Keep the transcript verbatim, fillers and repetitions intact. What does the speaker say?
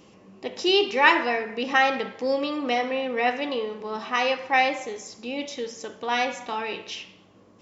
The key driver behind the booming memory revenue were higher prices due to supply shortage.